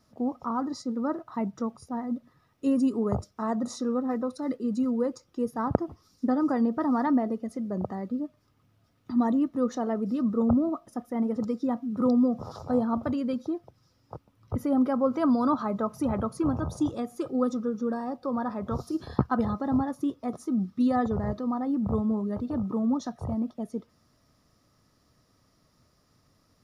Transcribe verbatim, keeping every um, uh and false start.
को आर्द्र silver hydroxide ए जी O H आर्द्र सिल्वर हाइड्रोक्साइड ए जी ओ एच के साथ गर्म करने पर हमारा मैलिक एसिड बनता है। ठीक है, हमारी ये प्रयोगशाला विधि है ब्रोमो सक्सेनिक एसिड। देखिए यहाँ पे ब्रोमो और यहाँ पर ये देखिए इसे हम क्या बोलते हैं मोनो हाइड्रोक्सी। हाइड्रोक्सी मतलब सी एच से ओ एच जुड़ा है तो हमारा हाइड्रोक्सी। अब यहाँ पर हमारा सी एच से बी आर जुड़ा है तो हमारा ये ब्रोमो हो गया। ठीक है, ब्रोमो सक्सेनिक एसिड।